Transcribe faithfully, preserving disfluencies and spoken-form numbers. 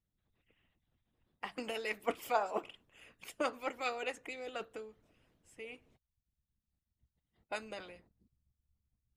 Ándale, por favor. No, por favor, escríbelo tú. ¿Sí? Ándale.